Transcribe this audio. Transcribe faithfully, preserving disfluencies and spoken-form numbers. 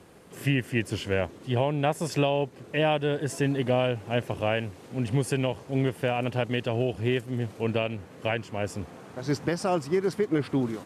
Viel, viel zu schwer. Die hauen nasses Laub, Erde ist denen egal, einfach rein. Und ich muss den noch ungefähr anderthalb Meter hoch heben und dann reinschmeißen. Das ist besser als jedes Fitnessstudio.